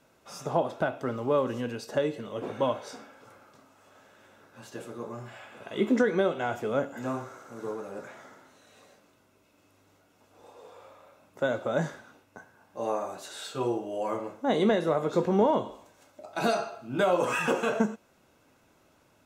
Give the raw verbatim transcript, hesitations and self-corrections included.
It's the hottest pepper in the world and you're just taking it like a boss. That's difficult, man. Yeah, you can drink milk now if you like. No, I'll go without it. Fair play. Oh, it's so warm. Mate, you may as well have a couple more. No!